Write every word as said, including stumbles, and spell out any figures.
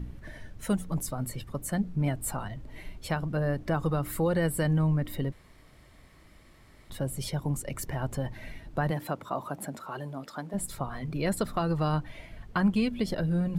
fünfundzwanzig Prozent mehr zahlen. Ich habe darüber vor der Sendung mit Philipp, Versicherungsexperte bei der Verbraucherzentrale Nordrhein-Westfalen. Die erste Frage war, angeblich erhöhen